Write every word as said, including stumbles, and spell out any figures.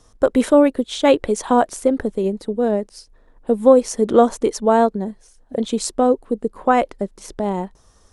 But before he could shape his heart's sympathy into words, her voice had lost its wildness, and she spoke with the quiet of despair.